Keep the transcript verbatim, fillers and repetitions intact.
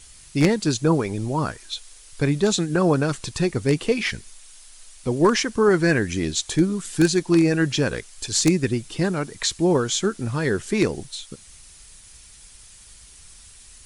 The ant is knowing and wise, but he doesn't know enough to take a vacation. The worshipper of energy is too physically energetic to see that he cannot explore certain higher fields.